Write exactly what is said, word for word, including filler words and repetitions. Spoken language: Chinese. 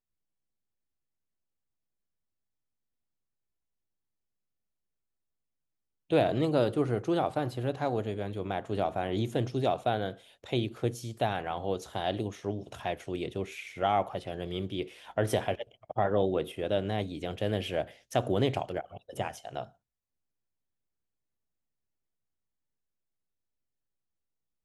对，那个就是猪脚饭，其实泰国这边就卖猪脚饭，一份猪脚饭呢配一颗鸡蛋，然后才六十五泰铢，也就十二块钱人民币，而且还是两块肉，我觉得那已经真的是在国内找不着这个价钱的。